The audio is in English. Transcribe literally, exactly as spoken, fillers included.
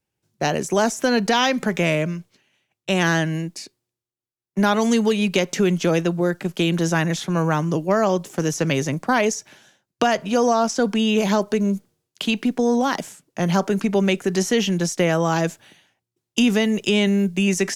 That is less than a dime per game. And not only will you get to enjoy the work of game designers from around the world for this amazing price, but you'll also be helping keep people alive and helping people make the decision to stay alive, even in these